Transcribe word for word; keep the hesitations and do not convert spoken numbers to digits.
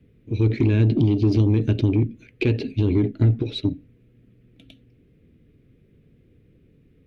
Reculade, il est désormais attendu à quatre virgule un pour cent.